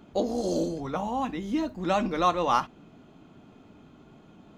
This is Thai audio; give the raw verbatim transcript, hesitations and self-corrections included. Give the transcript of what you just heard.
โอ้รอดไอ้เหี้ยกูรอดมึงก็รอดปะวะ